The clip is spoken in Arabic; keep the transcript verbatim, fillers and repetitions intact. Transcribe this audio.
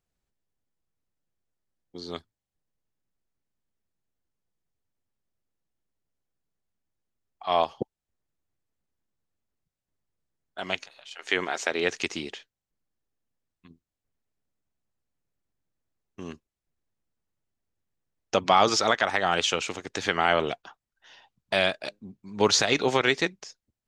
بالظبط. اه، اماكن عشان فيهم اثريات كتير. مم. طب عاوز اسالك على حاجه، معلش اشوفك اتفق معايا ولا لا. آه، بورسعيد اوفر ريتد